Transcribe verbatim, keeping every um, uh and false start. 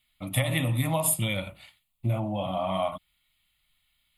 متهيألي لو جه مصر، لو